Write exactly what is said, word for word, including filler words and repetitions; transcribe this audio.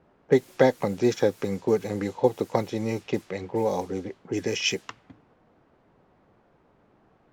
Feedback on this has been good, and we hope to continue keep and grow our readership.